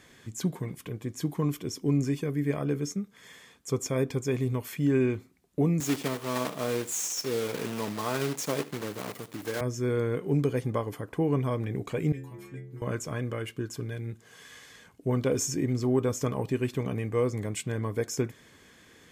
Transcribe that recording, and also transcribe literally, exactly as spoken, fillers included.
die Zukunft. Und die Zukunft ist unsicher, wie wir alle wissen. Zurzeit tatsächlich noch viel unsicherer als äh, in normalen Zeiten, weil wir einfach diverse unberechenbare Faktoren haben, den Ukraine-Konflikt nur als ein Beispiel zu nennen. Und da ist es eben so, dass dann auch die Richtung an den Börsen ganz schnell mal wechselt.